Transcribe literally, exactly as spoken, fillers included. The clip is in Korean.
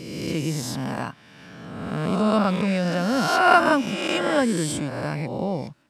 있습니다. 이동관 방통위원장은 힘을 가질 수 있다고